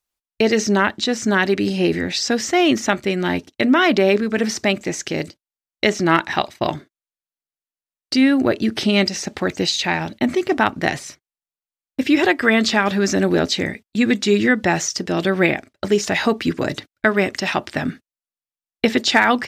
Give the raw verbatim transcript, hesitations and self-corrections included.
It is not just naughty behavior, so saying something like, "In my day, we would have spanked this kid," is not helpful. Do what you can to support this child, and think about this. If you had a grandchild who was in a wheelchair, you would do your best to build a ramp. At least I hope you would, a ramp to help them. If a child